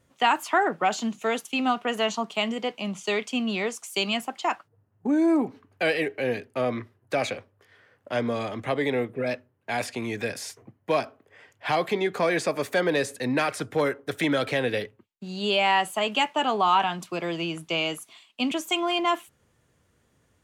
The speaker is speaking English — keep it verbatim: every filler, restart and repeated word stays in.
That's her, Russian first female presidential candidate in thirteen years, Ksenia Sobchak. Woo! Uh, uh, um, Dasha, I'm uh, I'm probably going to regret asking you this, but how can you call yourself a feminist and not support the female candidate? Yes, I get that a lot on Twitter these days. Interestingly enough,